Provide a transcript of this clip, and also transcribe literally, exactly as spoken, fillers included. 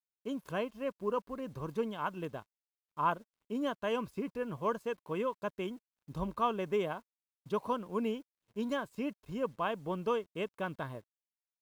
ᱤᱧ ᱯᱷᱞᱟᱭᱤᱴ ᱨᱮ ᱯᱩᱨᱟᱹᱯᱩᱨᱤ ᱫᱷᱳᱨᱡᱳᱧ ᱟᱫ ᱞᱮᱫᱟ ᱟᱨ ᱤᱧᱟᱹᱜ ᱛᱟᱭᱚᱢ ᱥᱤᱴ ᱨᱮᱱ ᱦᱚᱲ ᱥᱮᱫ ᱠᱚᱭᱚᱜ ᱠᱟᱛᱮᱧ ᱫᱷᱚᱢᱠᱟᱣ ᱞᱮᱫᱮᱭᱟ ᱡᱚᱠᱷᱚᱱ ᱩᱱᱤ ᱤᱧᱟᱹᱜ ᱥᱤᱴ ᱛᱷᱤᱭᱟᱹ ᱵᱟᱭ ᱵᱚᱱᱫᱚᱭ ᱮᱫ ᱠᱟᱱ ᱛᱟᱦᱮᱸᱫ ᱾